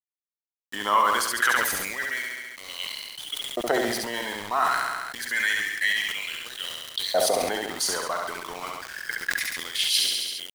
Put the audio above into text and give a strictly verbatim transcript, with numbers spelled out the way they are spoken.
You know, and it's been coming from women. Uh, pay these men in mind. These men ain't, ain't even on their radar. They have something negative to say about them going in a relationship.